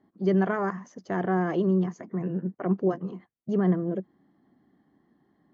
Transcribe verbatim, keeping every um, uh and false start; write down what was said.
general lah secara ininya segmen perempuannya. Gimana menurut